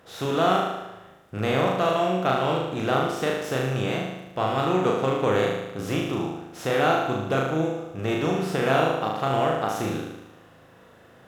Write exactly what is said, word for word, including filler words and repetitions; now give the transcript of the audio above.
চোলা নেয়তালং কানল ইলাম set চেন্নিয়ে পামালুৰ দখল কৰে, যিটো চেৰা কুদ্দাকু নেদুম চেৰাল আথানৰ আছিল।